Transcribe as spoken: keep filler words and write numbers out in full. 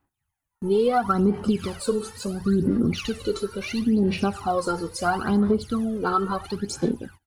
Wehr war Mitglied der Zunft zum Rüden und stiftete verschiedene in Schaffhauser Sozialeinrichtungen namhafte Betriebe.